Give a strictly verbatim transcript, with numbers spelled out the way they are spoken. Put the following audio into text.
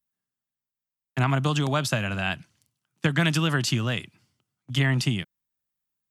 and I'm going to build you a website out of that, they're going to deliver it to you late. Guarantee you.